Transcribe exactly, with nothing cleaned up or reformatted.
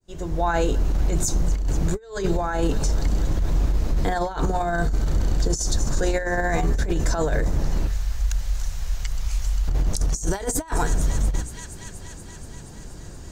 the white. It's really white and a lot more just clearer and pretty color. So that is that one.